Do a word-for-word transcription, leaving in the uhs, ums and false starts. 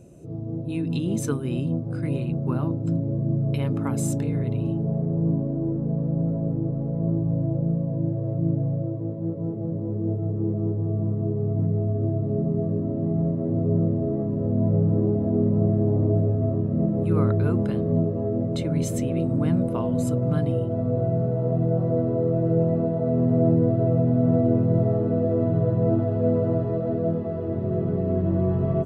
You easily create wealth and prosperity. You are open to receiving windfalls of money.